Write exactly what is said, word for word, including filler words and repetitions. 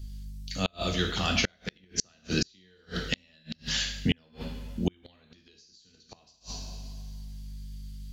uh, of your contract that you had signed for this year, and you know we want to do this as soon as possible.